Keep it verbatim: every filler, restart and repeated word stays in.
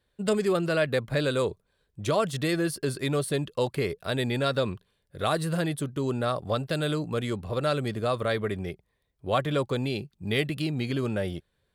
పంతొమ్మిది వందల డబ్బైలలో 'George Davis is innocent, okay' అనే నినాదం రాజధాని చుట్టూ ఉన్న వంతెనలు మరియు భవనాల మీదుగా వ్రాయబడింది, వాటిలో కొన్ని నేటికీ మిగిలి ఉన్నాయి.